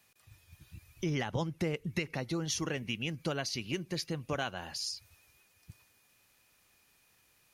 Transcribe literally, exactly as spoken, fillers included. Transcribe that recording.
Labonte decayó en su rendimiento las siguientes temporadas.